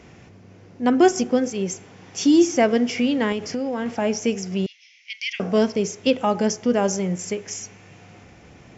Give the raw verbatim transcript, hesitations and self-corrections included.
Number sequence is T seven three nine two one five six V and date of birth is eight August two thousand and six.